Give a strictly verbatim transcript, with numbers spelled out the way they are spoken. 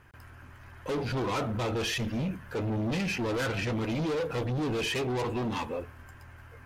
El jurat va decidir que només la Verge Maria havia de ser guardonada.